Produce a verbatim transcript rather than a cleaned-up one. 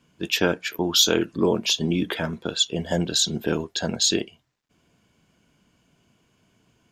The church also launched a new campus in Hendersonville, Tennessee.